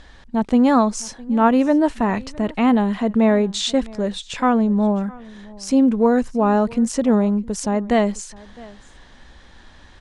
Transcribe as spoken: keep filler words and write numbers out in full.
Nothing else, not even the fact that Anna had married shiftless Charlie Moore, seemed worthwhile considering beside this.